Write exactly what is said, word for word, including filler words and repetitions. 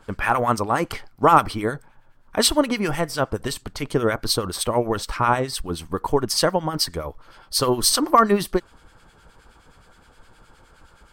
and Padawans alike, Rob here. I just want to give you a heads up that this particular episode of Star Wars Ties was recorded several months ago, so some of our news bit